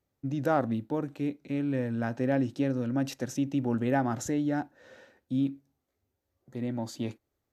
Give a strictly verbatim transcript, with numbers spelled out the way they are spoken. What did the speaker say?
de Derby, porque el lateral izquierdo del Manchester City volverá a Marsella y veremos si es